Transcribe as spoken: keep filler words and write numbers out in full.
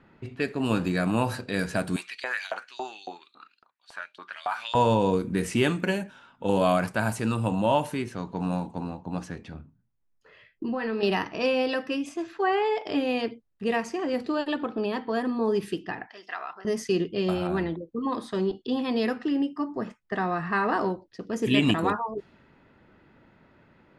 Tuviste como, digamos, eh, o sea, tuviste que dejar tu, o sea, tu trabajo de siempre o ahora estás haciendo un home office o cómo, cómo, cómo has hecho. Bueno, mira, eh, lo que hice fue, eh, gracias a Dios tuve la oportunidad de poder modificar el trabajo. Es decir, eh, bueno, Ajá. yo como soy ingeniero clínico, pues trabajaba, o se puede decir que Clínico. trabajo